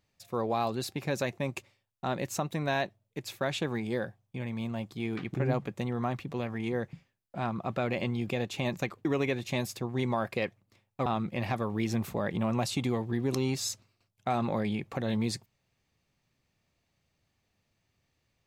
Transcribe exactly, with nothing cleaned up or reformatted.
for a while, just because I think um, it's something that it's fresh every year. You know what I mean? Like you, you put mm-hmm. it out, but then you remind people every year um, about it, and you get a chance, like you really get a chance to remarket um, and have a reason for it. You know, unless you do a re-release um, or you put out a music